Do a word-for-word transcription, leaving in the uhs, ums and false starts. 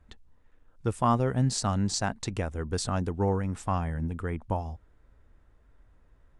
The father and son sat together beside the roaring fire in the great ball.